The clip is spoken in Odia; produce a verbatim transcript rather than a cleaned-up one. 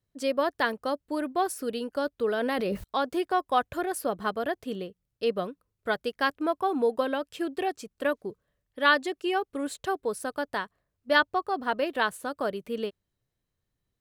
ଔରଙ୍ଗଜେବ ତାଙ୍କ ପୂର୍ବସୂରୀଙ୍କ ତୁଳନାରେ ଅଧିକ କଠୋର ସ୍ୱଭାବର ଥିଲେ ଏବଂ ପ୍ରତୀକାତ୍ମକ ମୋଗଲ କ୍ଷୁଦ୍ରଚିତ୍ରକୁ ରାଜକୀୟ ପୃଷ୍ଠପୋଷକତା ବ୍ୟାପକ ଭାବେ ହ୍ରାସ କରିଥିଲେ ।